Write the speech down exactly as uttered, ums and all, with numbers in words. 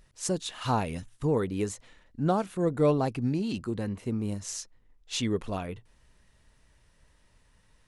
Such high authority is not for a girl like me, good Anthemius, she replied.